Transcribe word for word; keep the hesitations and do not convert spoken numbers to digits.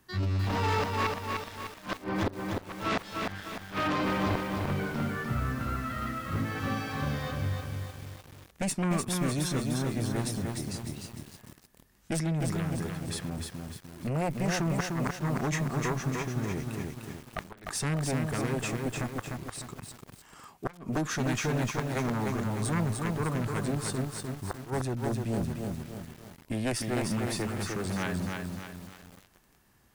Письма в связи с одной известной песней. Из Ленинграда письмо. Мы пишем об очень хорошем человеке, Александре Николаевиче Чапчаковском. Он бывший начальник военного гарнизона, в котором находился Володя Дубин. И если мы все хорошо знаем